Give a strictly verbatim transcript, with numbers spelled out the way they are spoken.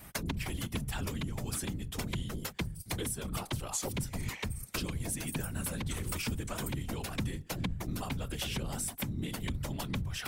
کلید طلایی حسین تویی به سرقت رفت. جایزه در نظر گرفته شده برای یابنده مبلغ شصت میلیون تومان می باشد.